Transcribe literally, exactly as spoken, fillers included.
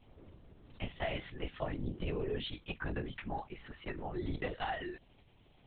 S A S défend une idéologie économiquement et socialement libérale.